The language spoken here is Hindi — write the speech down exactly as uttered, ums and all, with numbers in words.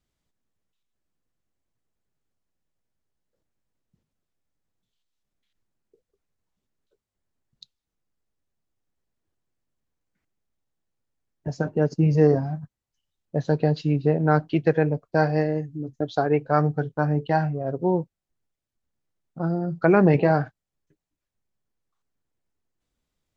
ऐसा क्या चीज है यार? ऐसा क्या चीज है, नाक की तरह लगता है, मतलब सारे काम करता है, क्या है यार वो? आ, कलम है क्या?